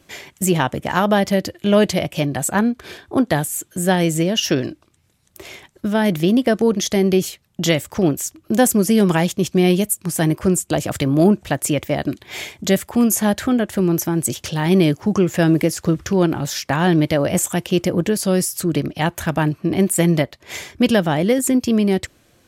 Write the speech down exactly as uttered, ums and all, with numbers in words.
Sie habe gearbeitet, Leute erkennen das an und das sei sehr schön. Weit weniger bodenständig Jeff Koons. Das Museum reicht nicht mehr, jetzt muss seine Kunst gleich auf dem Mond platziert werden. Jeff Koons hat hundertfünfundzwanzig kleine, kugelförmige Skulpturen aus Stahl mit der U S-Rakete Odysseus zu dem Erdtrabanten entsendet. Mittlerweile sind die Miniaturen